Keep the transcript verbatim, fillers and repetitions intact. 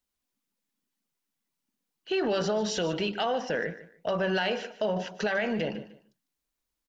He was also the author of a Life of Clarendon.